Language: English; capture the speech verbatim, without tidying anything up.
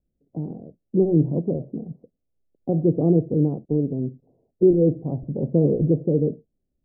uh, learned helplessness of just honestly not believing it is possible. So just say that